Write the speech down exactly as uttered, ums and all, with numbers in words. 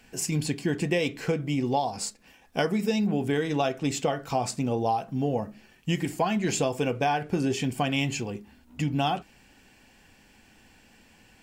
seems secure today could be lost. Everything will very likely start costing a lot more. You could find yourself in a bad position financially. Do not